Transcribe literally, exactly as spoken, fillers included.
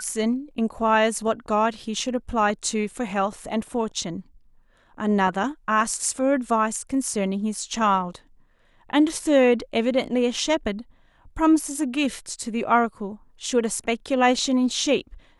oxen inquires what god he should apply to for health and fortune. Another asks for advice concerning his child. And a third, evidently a shepherd, promises a gift to the oracle should a speculation in sheep